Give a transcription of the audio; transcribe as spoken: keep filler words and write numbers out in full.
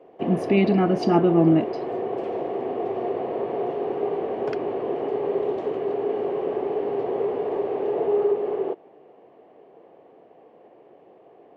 and speared another slab of omelette.